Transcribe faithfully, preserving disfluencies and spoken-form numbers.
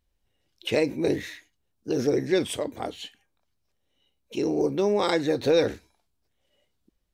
çekmiş kızılcık sopası ki odun acıtır.